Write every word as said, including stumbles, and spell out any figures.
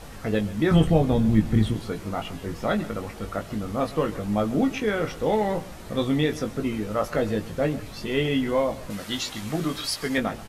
Хотя, безусловно, он будет присутствовать в нашем повествовании, потому что картина настолько могучая, что, разумеется, при рассказе о «Титанике» все ее автоматически будут вспоминать.